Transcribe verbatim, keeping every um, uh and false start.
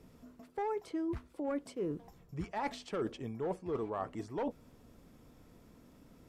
four two four two. The Acts Church in North Little Rock is located